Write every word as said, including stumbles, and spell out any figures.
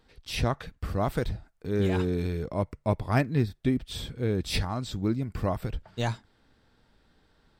Chuck Prophet, øh, ja. op, oprindeligt døbt øh, Charles William Prophet. Ja.